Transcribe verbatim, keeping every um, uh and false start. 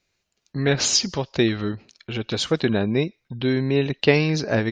Merci pour tes vœux. Je te souhaite une année deux mille quinze avec